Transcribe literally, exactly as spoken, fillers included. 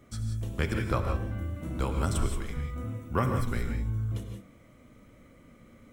Make it a double. Don't mess with me. Run with me.